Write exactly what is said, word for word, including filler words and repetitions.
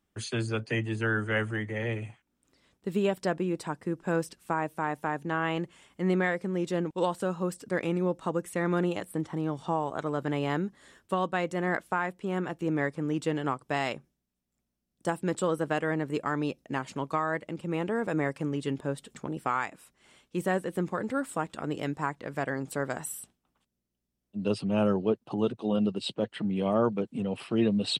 that they deserve every day. The V F W Taku Post five five five nine and the American Legion will also host their annual public ceremony at Centennial Hall at eleven a.m., followed by a dinner at five p.m. at the American Legion in Auk Bay. Duff Mitchell is a veteran of the Army National Guard and commander of American Legion Post twenty-five. He says it's important to reflect on the impact of veteran service. It doesn't matter what political end of the spectrum you are, but, you know, freedom is